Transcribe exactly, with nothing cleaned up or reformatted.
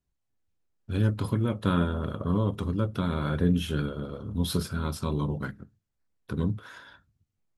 هي بتاخد لها بتاع اه بتاخد لها بتاع رينج آه، نص ساعة، ساعة إلا ربع كده. تمام.